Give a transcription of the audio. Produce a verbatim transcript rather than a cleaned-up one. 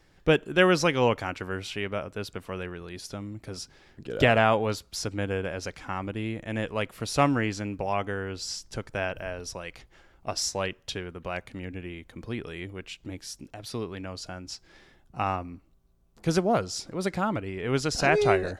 But there was like a little controversy about this before they released them because Get, Get Out. Out was submitted as a comedy, and it like for some reason bloggers took that as like a slight to the black community completely, which makes absolutely no sense. Um, because it was, it was a comedy. It was a satire. I mean,